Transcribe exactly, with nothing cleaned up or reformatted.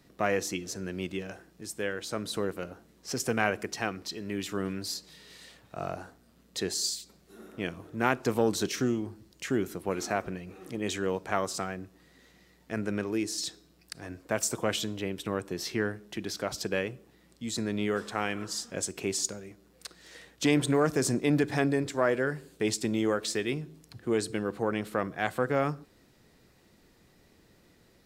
biases in the media? Is there some sort of a systematic attempt in newsrooms uh, to, you know, not divulge the true truth of what is happening in Israel, Palestine, and the Middle East? And that's the question James North is here to discuss today, using the New York Times as a case study. James North is an independent writer based in New York City who has been reporting from Africa,